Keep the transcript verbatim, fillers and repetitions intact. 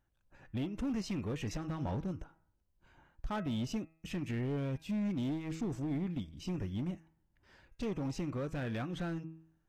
林冲的性格是相当矛盾的，他理性甚至拘泥束缚于理性的一面，这种性格在梁山